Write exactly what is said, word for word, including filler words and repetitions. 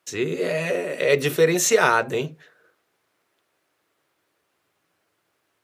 Você é, é diferenciado, hein?